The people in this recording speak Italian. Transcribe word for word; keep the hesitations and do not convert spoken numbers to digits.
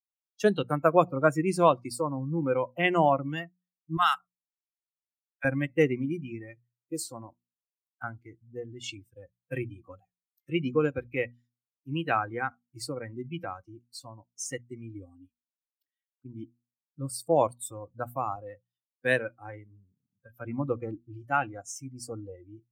centottantaquattro casi risolti sono un numero enorme, ma permettetemi di dire che sono anche delle cifre ridicole. Ridicole perché in Italia i sovraindebitati sono sette milioni. Quindi lo sforzo da fare per, per fare in modo che l'Italia si risollevi